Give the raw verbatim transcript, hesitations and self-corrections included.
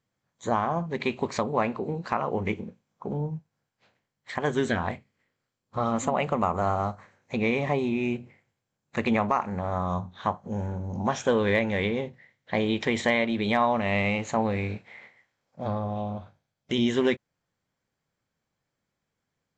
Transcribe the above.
Giá với cái cuộc sống của anh cũng khá là ổn định, cũng khá là dư dả ấy. Ờ, xong anh còn bảo là anh ấy hay với cái nhóm bạn ờ, học ừ, master với anh ấy hay thuê xe đi với nhau này, xong rồi ờ, đi du lịch.